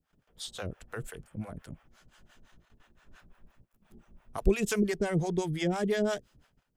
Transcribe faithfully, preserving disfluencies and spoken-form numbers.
Certo, perfeito. Vamos lá, então. A Polícia Militar Rodoviária